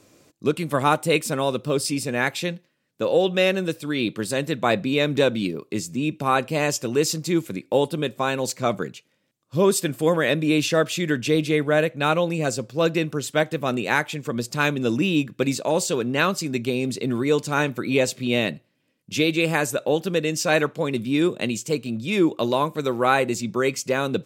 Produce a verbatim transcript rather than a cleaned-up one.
Looking for hot takes on all the postseason action? The Old Man and the Three, presented by B M W, is the podcast to listen to for the ultimate finals coverage. Host and former N B A sharpshooter J J Redick not only has a plugged-in perspective on the action from his time in the league, but he's also announcing the games in real time for E S P N. J J has the ultimate insider point of view, and he's taking you along for the ride as he breaks down the